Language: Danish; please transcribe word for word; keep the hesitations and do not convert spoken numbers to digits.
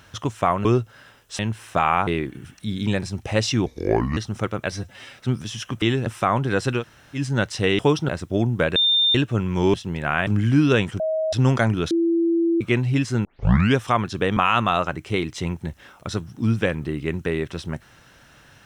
skulle favne noget som en far øh, i en eller anden sådan passiv rolle. Sådan folk, altså, som, hvis vi skulle dele at favne det der, så er det hele tiden at tage, prøve sådan, altså bruge den hver dag, på en måde, som min egen, som lyder inkluderende, så nogle gange lyder igen hele tiden, ryger frem og tilbage, meget, meget radikalt tænkende, og så udvande det igen bagefter, så man